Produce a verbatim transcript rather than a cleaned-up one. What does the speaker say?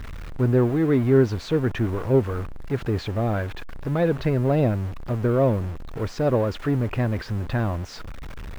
When their weary years of servitude were over, if they survived, they might obtain land of their own, or settle as free mechanics in the towns.